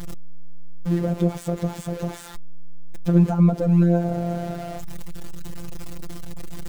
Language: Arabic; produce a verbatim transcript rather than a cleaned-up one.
أيوة تحفة تحفة تحفة. طب انت عامة